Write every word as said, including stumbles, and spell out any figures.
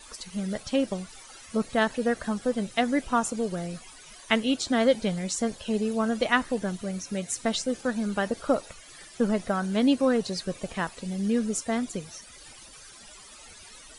to him at table, looked after their comfort in every possible way, and each night at dinner sent Katy one of the apple dumplings made specially for him by the cook, who had gone many voyages with the captain and knew his fancies.